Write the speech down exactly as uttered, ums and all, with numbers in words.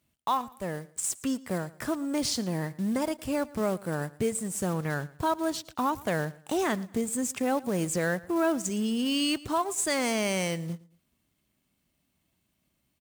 author, speaker, commissioner, Medicare broker, business owner, published author, and business trailblazer, Rosie Paulsen.